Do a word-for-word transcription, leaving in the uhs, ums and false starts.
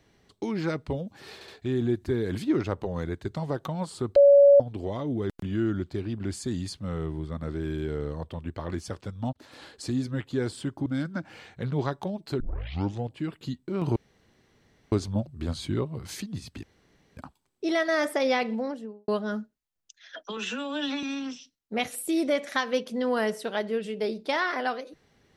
au Japon. Et elle était, elle vit au Japon. Elle était en vacances à l'endroit où a eu lieu le terrible séisme. Vous en avez euh, entendu parler certainement. Séisme qui a secoué. Elle nous raconte l'aventure qui, heureusement, bien sûr, finit bien. Ilana Assayag, bonjour. Bonjour Lise. Merci d'être avec nous euh, sur Radio Judaïka. Alors,